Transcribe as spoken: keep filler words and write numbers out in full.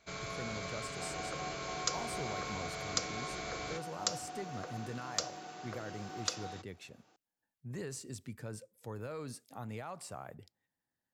the criminal justice system. Also, like most countries, there's a lot of stigma and denial regarding the issue of addiction. This is because for those on the outside,